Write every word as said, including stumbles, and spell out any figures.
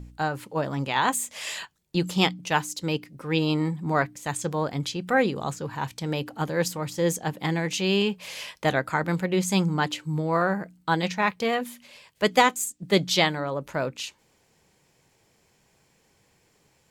of oil and gas. You can't just make green more accessible and cheaper. You also have to make other sources of energy that are carbon producing much more unattractive. But that's the general approach.